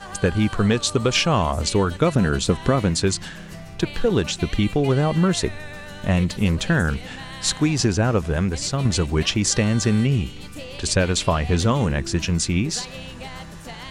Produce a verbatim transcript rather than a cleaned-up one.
that he permits the bashars, or governors of provinces, to pillage the people without mercy, and in turn squeezes out of them the sums of which he stands in need to satisfy his own exigencies.